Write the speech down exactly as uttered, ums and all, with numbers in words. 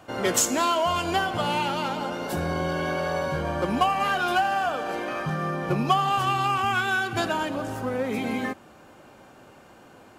It's now or never. The more I love, the more that I'm afraid.